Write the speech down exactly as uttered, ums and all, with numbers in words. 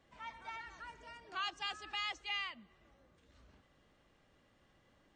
Komm, Sebastian!